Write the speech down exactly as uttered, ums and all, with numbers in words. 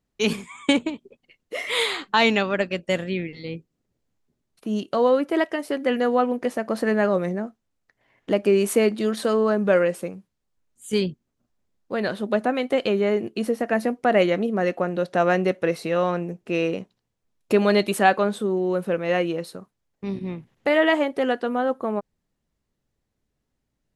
Ay, no, pero qué terrible. Sí, o vos viste la canción del nuevo álbum que sacó Selena Gómez, ¿no? La que dice You're so embarrassing. Sí. Bueno, supuestamente ella hizo esa canción para ella misma, de cuando estaba en depresión, que, que monetizaba con su enfermedad y eso. Ujú. Pero la gente lo ha tomado como